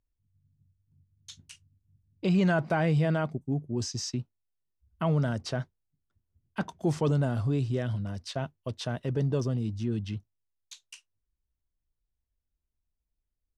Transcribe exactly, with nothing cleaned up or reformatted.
Ehi na-ata ahịhịa n'akụkụ ukwu osisi. Anwụ na-acha. Akụkụ ụfọdụ n'ahụ ehi ahụ na-acha ọcha ebe ndị ọzọ na-eji oji.